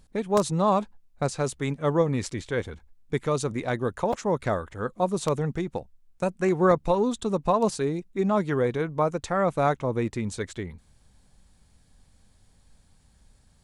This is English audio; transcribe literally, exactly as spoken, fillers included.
It was not, as has been erroneously stated, because of the agricultural character of the Southern people that they were opposed to the policy inaugurated by the Tariff Act of eighteen sixteen.